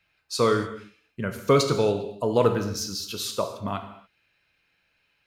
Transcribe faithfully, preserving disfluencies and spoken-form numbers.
So, you know, first of all, a lot of businesses just stopped marketing.